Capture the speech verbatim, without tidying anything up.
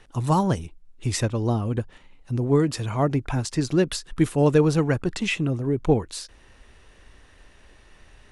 "A volley," he said aloud, and the words had hardly passed his lips before there was a repetition of the reports.